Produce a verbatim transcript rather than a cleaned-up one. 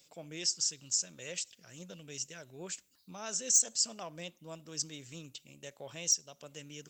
começo do segundo semestre, ainda no mês de agosto, mas excepcionalmente no ano dois mil e vinte, em decorrência da pandemia do